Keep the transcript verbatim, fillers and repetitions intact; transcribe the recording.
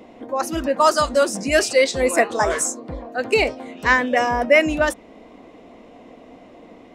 Possible because of those geostationary satellites. Okay, and uh, then you are